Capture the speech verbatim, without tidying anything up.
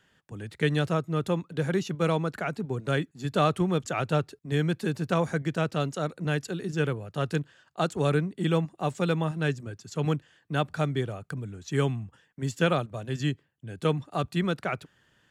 ፖለቲከኛታት ነቶም ድሕሪ ሽበራዊ መጥቃዕቲ ቦንዳይ ዝተኣቱ መብጻዕታት ንምትእትታው ሕግታት አንጻር ናይ ጽልኢ ዘረባታትን ኣጽዋርን ኢሎም ኣብ ፈለማ ናይ ዝመጽእ ሰሙን ናብ ካምቤራ ክምለሱ እዮም። ሚስተር ኣልባኔዚ ነቶም ኣብቲ መጥቃዕቲ